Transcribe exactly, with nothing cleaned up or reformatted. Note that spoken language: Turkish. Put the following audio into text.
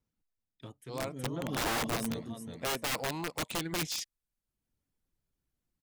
Hatırlamıyorum ama anladım sanırım. Evet, yani onun, o kelime hiç